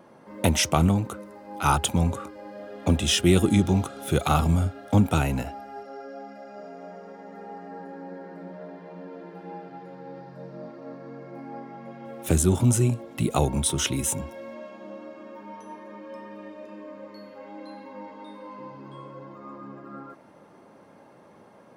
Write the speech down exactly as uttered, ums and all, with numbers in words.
Entspannung, Atmung und die schwere Übung für Arme und Beine. Versuchen Sie, die Augen zu schließen.